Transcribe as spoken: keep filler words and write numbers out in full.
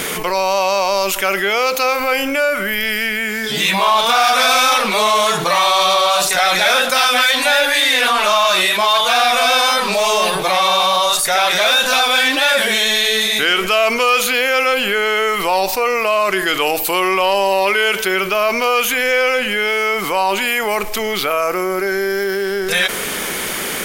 Braskergöte meine wir. Die Mutter muss Braskergöte meine wir. Die Mutter muss Braskergöte meine wir. Der Dame sehr je was verlarig doch verlaler. Der Dame sehr je was sie wordt toezaren.